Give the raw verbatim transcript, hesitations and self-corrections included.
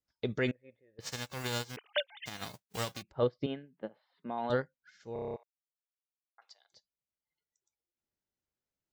it brings you to the Cynical Realism channel, where I'll be posting the smaller, short content.